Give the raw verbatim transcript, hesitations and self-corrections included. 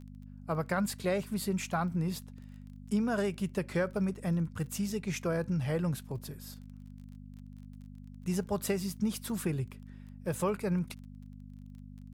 Aber ganz gleich, wie sie entstanden ist, immer reagiert der Körper mit einem präzise gesteuerten Heilungsprozess. Dieser Prozess ist nicht zufällig, er folgt einem